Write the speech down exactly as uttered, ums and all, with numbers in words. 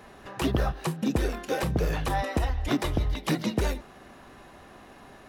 Get up, you get, get, get.